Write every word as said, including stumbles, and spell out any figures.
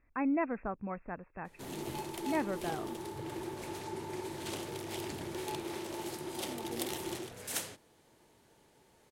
I never felt more satisfaction. Never, Belle.